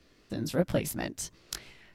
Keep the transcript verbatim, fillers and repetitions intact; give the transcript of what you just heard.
replacement.